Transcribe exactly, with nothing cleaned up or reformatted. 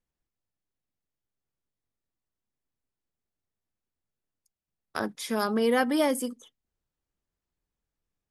अच्छा, मेरा भी ऐसी।